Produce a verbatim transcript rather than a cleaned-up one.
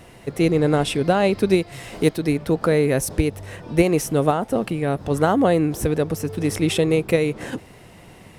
Tedni na naši oddaji. Tudi, je tudi tukaj spet Denis Novato, ki ga poznamo in seveda boste tudi slišali nekaj